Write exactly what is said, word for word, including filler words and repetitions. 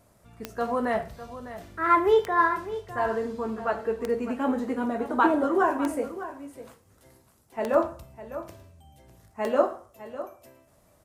किसका फोन है? आरवी का। सारा दिन फोन पे बात करती रहती। दिखा मुझे, दिखा, मैं भी तो बात करूँ आरवी से। Hello hello hello hello